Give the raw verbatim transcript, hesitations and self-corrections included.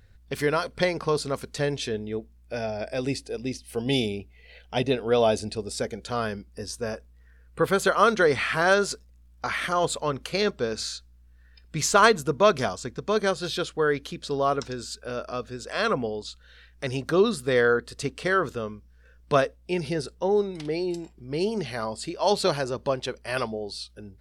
if you're not paying close enough attention, you'll uh, at least at least for me, I didn't realize until the second time, is that Professor Andre has a house on campus besides the bug house. Like, the bug house is just where he keeps a lot of his uh, of his animals, and he goes there to take care of them. But in his own main main house, he also has a bunch of animals and